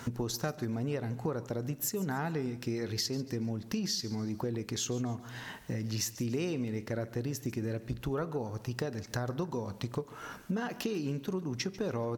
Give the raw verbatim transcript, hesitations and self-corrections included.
impostato in maniera ancora tradizionale, che risente moltissimo di quelli che sono eh, gli stilemi, le caratteristiche della pittura gotica, del tardo gotico, ma che introduce però